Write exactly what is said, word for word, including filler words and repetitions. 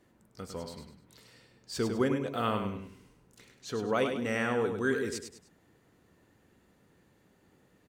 That's awesome. So, so when, when um, so, so right, right now, we're it's